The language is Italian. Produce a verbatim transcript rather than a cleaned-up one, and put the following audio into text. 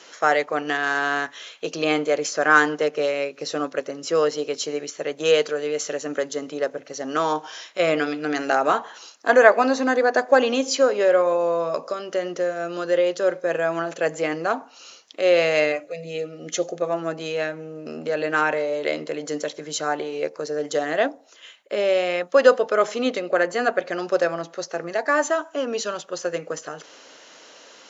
fare con uh, i clienti al ristorante che, che sono pretenziosi, che ci devi stare dietro, devi essere sempre gentile perché se no eh, non, mi, non mi andava. Allora, quando sono arrivata qua all'inizio io ero content moderator per un'altra azienda e quindi ci occupavamo di, ehm, di allenare le intelligenze artificiali e cose del genere. E poi dopo però ho finito in quell'azienda perché non potevano spostarmi da casa e mi sono spostata in quest'altra.